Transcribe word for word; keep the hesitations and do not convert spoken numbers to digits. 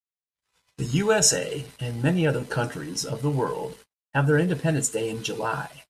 The U S A and many other countries of the world have their Independence Day in July.